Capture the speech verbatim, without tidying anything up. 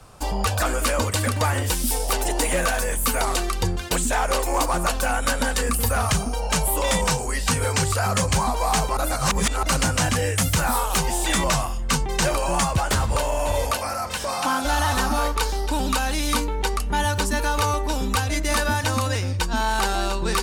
Quand le verre ou le fait point, j'étais qu'elle a laissé ça. Mon charo, moi, va s'attendre à laisser ça. So, oui, j'y vais, mon charo, moi, va s'attendre à laisser ça. Ici, va, je vois, va n'abo. Mangala nabo, kumbali, mala kuseka bo kumbali, te va nove. Ah, oui.